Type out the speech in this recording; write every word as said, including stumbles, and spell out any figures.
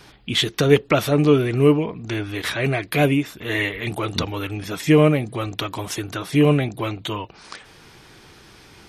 y se está desplazando de nuevo desde Jaén a Cádiz eh, en cuanto a modernización, en cuanto a concentración, en cuanto